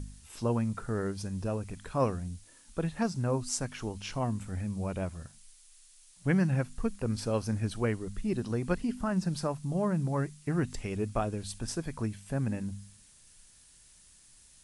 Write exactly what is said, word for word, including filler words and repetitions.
flowing curves and delicate coloring, but it has no sexual charm for him whatever. Women have put themselves in his way repeatedly, but he finds himself more and more irritated by their specifically feminine